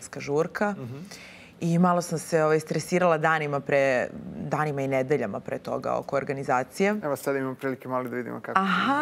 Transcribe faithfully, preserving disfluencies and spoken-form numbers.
žurka. I malo sam se stresirala danima pre, danima i nedeljama pre toga oko organizacije. Evo sad imamo prilike malo da vidimo kako. Aha.